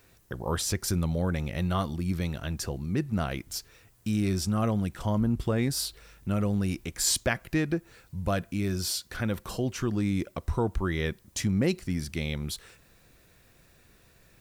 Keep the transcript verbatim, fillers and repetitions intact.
or six in the morning and not leaving until midnight is not only commonplace, not only expected, but is kind of culturally appropriate to make these games.